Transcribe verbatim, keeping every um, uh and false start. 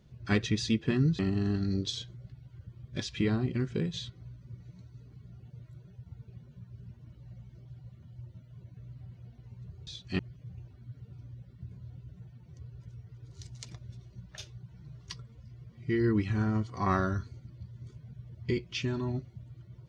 I two C pins and S P I interface. And here we have our eight channel